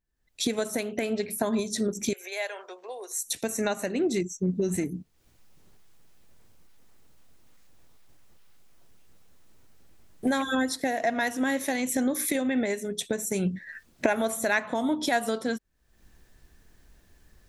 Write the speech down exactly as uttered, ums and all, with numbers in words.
que você entende que são ritmos que vieram do blues. Tipo assim, nossa, é lindíssimo, inclusive. Não, eu acho que é é mais uma referência no filme mesmo, tipo assim, pra mostrar como que as outras